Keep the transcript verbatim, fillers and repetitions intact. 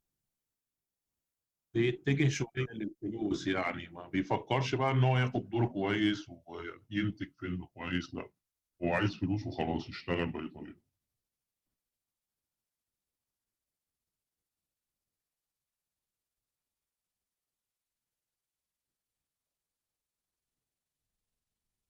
بيتجه شوية للفلوس، يعني ما بيفكرش بقى ان هو ياخد دور كويس وينتج فيلم كويس، لا هو عايز فلوس وخلاص يشتغل بأي طريقة.